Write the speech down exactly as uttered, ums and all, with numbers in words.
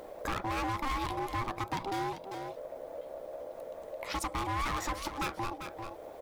กลับมานะคะให้รู้ตัวปกตินี้ใครจะไปรู้ว่าเขาคิดหนัก